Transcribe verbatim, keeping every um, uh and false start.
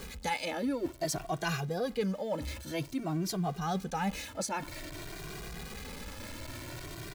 Der er jo, altså, og der har været gennem årene rigtig mange, som har peget på dig og sagt,